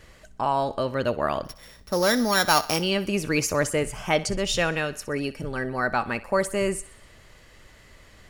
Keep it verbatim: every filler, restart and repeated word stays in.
all over the world. To learn more about any of these resources, head to the show notes where you can learn more about my courses.